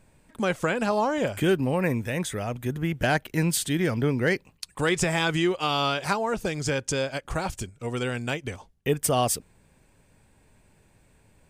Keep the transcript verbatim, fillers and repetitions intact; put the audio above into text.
My friend, how are you? Good morning. Thanks, Rob. Good to be back in studio. I'm doing great. Great to have you. Uh, how are things at uh, at Crafton over there in Knightdale? It's awesome.